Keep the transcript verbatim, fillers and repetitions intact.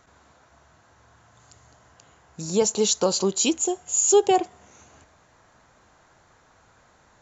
если что случится супер